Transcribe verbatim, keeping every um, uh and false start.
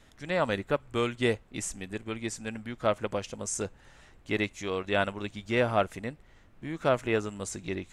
Güney Amerika bölge ismidir. Bölge isimlerinin büyük harfle başlaması gerekiyor. Yani buradaki G harfinin büyük harfle yazılması gerekiyor.